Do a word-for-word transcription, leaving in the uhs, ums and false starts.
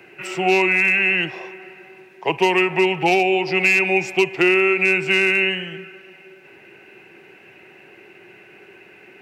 своих, который был должен ему ступени сей.